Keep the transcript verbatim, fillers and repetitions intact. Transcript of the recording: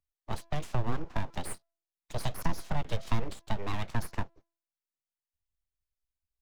was built for one purpose: to successfully defend the America's Cup.